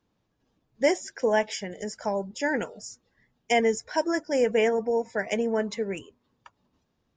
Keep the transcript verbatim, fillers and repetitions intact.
This collection is called "Journals" and is publicly available for anyone to read.